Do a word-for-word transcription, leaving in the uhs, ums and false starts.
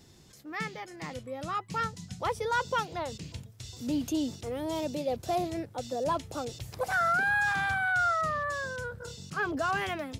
Man, that another be a love punk. What's your love punk then? D T, and I'm gonna be the president of the love punks. I'm going, man.